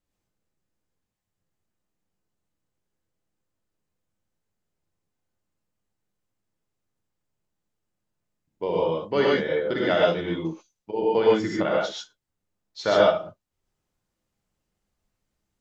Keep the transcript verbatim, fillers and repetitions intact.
Boa, boa ideia. Obrigado, amigo. Vou pôr isso em prática. Tchau.